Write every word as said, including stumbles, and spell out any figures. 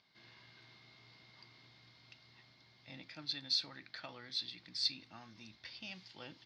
And it comes in assorted colors, as you can see on the pamphlet.